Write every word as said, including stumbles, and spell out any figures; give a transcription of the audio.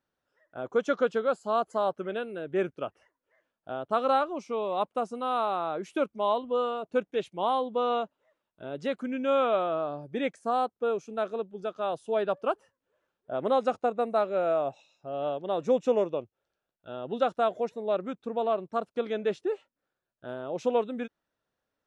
көчө көчөгө саат сааты менен берип турат. Тагыраагы ушу аптасына үч төрт маалбы, төрт беш маалбы, же күнүнө бир эки саатпы ушундай кылып бул жака суу айдап турат. Мына жактардан дагы мына жолчолордон бул жактагы кошуналар бүт турбаларын тартып келген дешти. Ошолордун бир